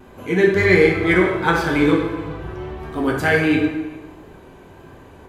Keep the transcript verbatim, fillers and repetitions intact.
En el P V E, pero han salido, como estáis